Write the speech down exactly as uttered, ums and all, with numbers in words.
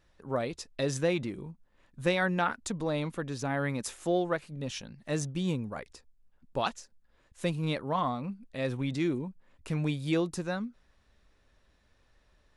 right, as they do, they are not to blame for desiring its full recognition as being right. But, thinking it wrong, as we do, can we yield to them?